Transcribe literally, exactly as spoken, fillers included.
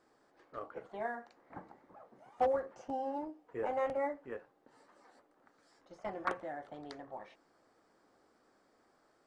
Okay. If they're fourteen yeah. and under, yeah. just send them right there if they need an abortion.